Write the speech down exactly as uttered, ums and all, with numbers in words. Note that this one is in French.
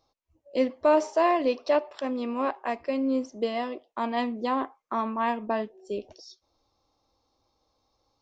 Il passa les quatre premiers mois à Königsberg en naviguant en mer Baltique.